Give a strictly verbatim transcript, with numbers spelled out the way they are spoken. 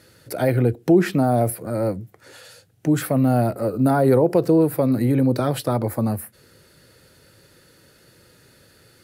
Het eigenlijk push naar, uh, push van, uh, naar Europa toe, van jullie moeten afstappen vanaf